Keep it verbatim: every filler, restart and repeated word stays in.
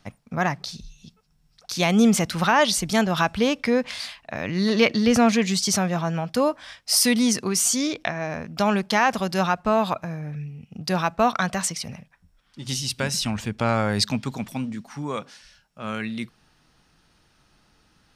voilà, qui, qui anime cet ouvrage, c'est bien de rappeler que euh, les, les enjeux de justice environnementaux se lisent aussi euh, dans le cadre de rapports, euh, de rapports intersectionnels. Et qu'est-ce qui se passe si on ne le fait pas? Est-ce qu'on peut comprendre du coup euh, les